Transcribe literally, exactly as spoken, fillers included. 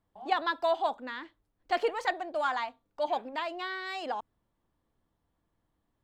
อย่ามาโกหกนะเธอคิดว่าฉันเป็นตัวอะไรโกหกได้ง่ายเหรอ